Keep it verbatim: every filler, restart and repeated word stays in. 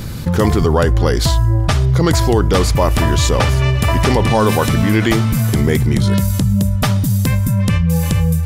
come to the right place. Come explore Dubspot for yourself. Become a part of our community and make music.